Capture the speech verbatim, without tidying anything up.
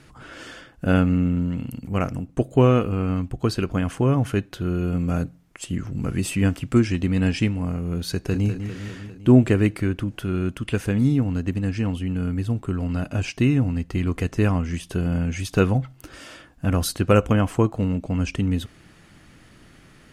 Euh, voilà, donc pourquoi euh, pourquoi c'est la première fois? En fait, euh, bah, si vous m'avez suivi un petit peu, j'ai déménagé moi euh, cette année, donc avec euh, toute euh, toute la famille, on a déménagé dans une maison que l'on a achetée. On était locataire juste euh, juste avant. Alors c'était pas la première fois qu'on qu'on achetait une maison.